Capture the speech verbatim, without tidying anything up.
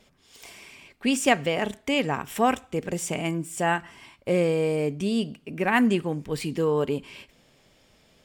Qui si avverte la forte presenza eh, di grandi compositori.